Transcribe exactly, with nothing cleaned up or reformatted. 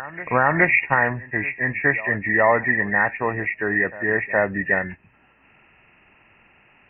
Around this time, his interest in geology and natural history appears to have begun.